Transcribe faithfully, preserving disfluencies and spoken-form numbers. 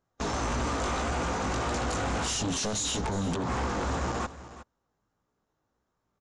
Сейчас, секунду.